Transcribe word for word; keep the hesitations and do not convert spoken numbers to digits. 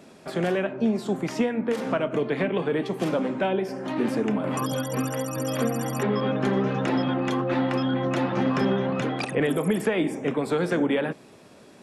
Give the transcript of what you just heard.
nacional era insuficiente para proteger los derechos fundamentales del ser humano. En el dos mil seis, el Consejo de Seguridad